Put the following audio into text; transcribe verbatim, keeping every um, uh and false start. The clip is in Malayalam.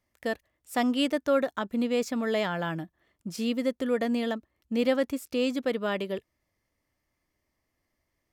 ക്കർ സംഗീതത്തോട് അഭിനിവേശമുള്ളയാളാണ്. ജീവിതത്തിലുടനീളം നിരവധി സ്റ്റേജ് പരിപാടികൾ